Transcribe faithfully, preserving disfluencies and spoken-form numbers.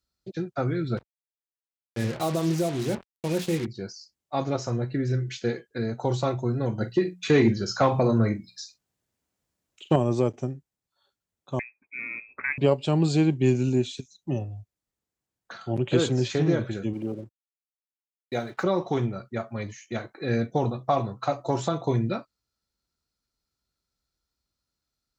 için tabii uzak. Ee, adam bizi alacak. Sonra şeye gideceğiz. Adrasan'daki bizim işte e, korsan koyunun oradaki şeye gideceğiz. Kamp alanına gideceğiz. Sonra zaten kamp yapacağımız yeri belirleştirdik mi yani? Onu kesinleştirdik evet, yapacağız. Biliyorum. Yani kral koyununda yapmayı düşün. Yani e, pardon, pardon korsan koyununda